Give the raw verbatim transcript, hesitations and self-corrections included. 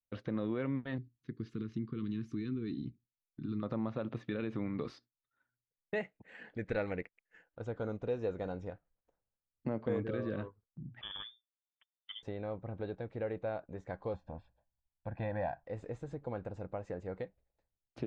Usted no duerme, se cuesta a las cinco de la mañana estudiando y la nota más alta a aspirar es un dos. Literal, marica. O sea, con un tres ya es ganancia. No, con un tres ya. Pero, sí, no, por ejemplo, yo tengo que ir ahorita dizque a Costos. Porque, vea, es, este es como el tercer parcial, ¿sí o qué? Sí.